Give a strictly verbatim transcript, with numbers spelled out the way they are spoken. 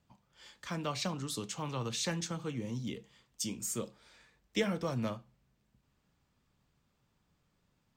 看到上主所创造的山川和原野景色。第二段呢，